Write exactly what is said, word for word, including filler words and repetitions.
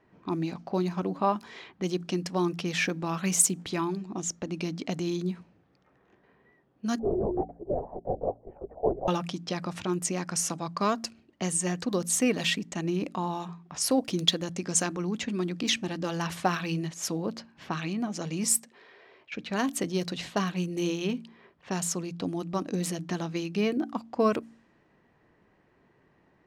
ami a konyharuha, de egyébként van később a récipient, az pedig egy edény. Nagy alakítják a franciák a szavakat, ezzel tudod szélesíteni a, a szókincsedet igazából úgy, hogy mondjuk ismered a la farine szót, farine az a liszt, és hogyha látsz egy ilyet, hogy fariné, felszólító módban őzeddel a végén, akkor